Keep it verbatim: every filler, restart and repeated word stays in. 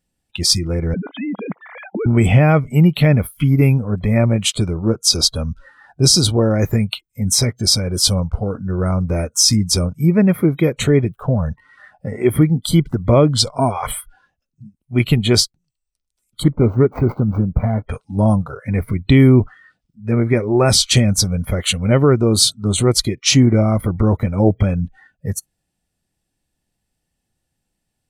you see later in the season. When we have any kind of feeding or damage to the root system, this is where I think insecticide is so important around that seed zone. Even if we've got traded corn, if we can keep the bugs off, we can just keep those root systems intact longer. And if we do, then we've got less chance of infection. Whenever those, those roots get chewed off or broken open, it's